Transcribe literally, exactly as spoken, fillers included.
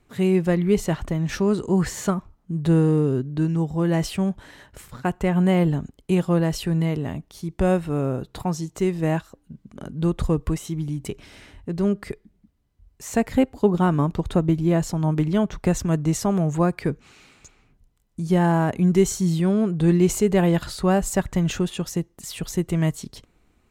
réévaluer certaines choses au sein de, de nos relations fraternelles et relationnelles qui peuvent euh, transiter vers d'autres possibilités. Donc, sacré programme hein, pour toi Bélier, ascendant Bélier. En tout cas, ce mois de décembre, on voit que il y a une décision de laisser derrière soi certaines choses sur ces, sur ces thématiques.